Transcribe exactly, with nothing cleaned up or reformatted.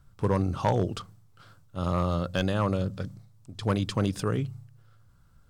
put on hold. Uh, and now in a, a twenty twenty-three,